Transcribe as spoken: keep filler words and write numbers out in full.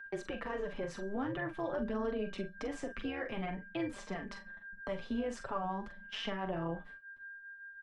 It's because of his wonderful ability to disappear in an instant that he is called Shadow.